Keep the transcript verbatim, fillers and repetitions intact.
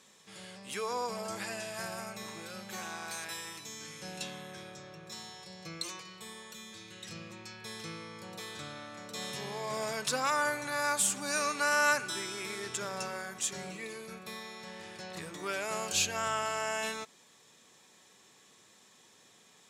Your hand will guide me, for darkness will not be dark to you, it will shine.